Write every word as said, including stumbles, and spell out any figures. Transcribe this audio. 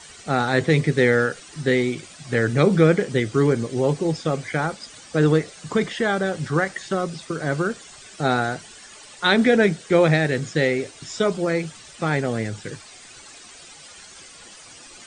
Uh, I think they're they they're no good. They ruin local sub shops. By the way, quick shout out, Drek Subs Forever. Uh, I'm gonna go ahead and say Subway. Final answer.